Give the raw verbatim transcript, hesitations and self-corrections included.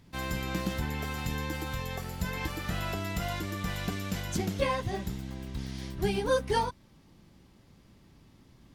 Together we will go.